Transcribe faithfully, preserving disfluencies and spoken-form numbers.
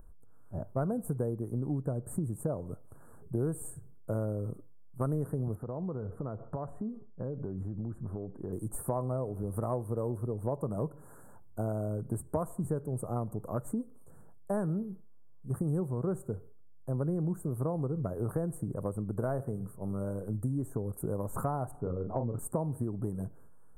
Ja. Wij mensen deden in de oertijd precies hetzelfde. Dus uh, wanneer gingen we veranderen? Vanuit passie. Hè? Dus je moest bijvoorbeeld uh, iets vangen of een vrouw veroveren of wat dan ook. Uh, dus passie zette ons aan tot actie. En je ging heel veel rusten. En wanneer moesten we veranderen? Bij urgentie. Er was een bedreiging van uh, een diersoort. Er was schaarste. Een andere stam viel binnen.